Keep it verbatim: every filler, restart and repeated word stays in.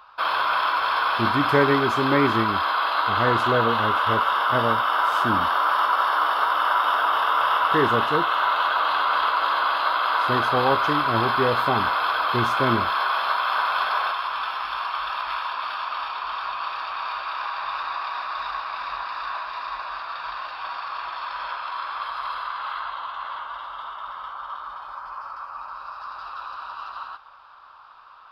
The detailing is amazing, the highest level I have ever seen. Okay, that's it. Thanks for watching, I hope you have fun. Bis dann.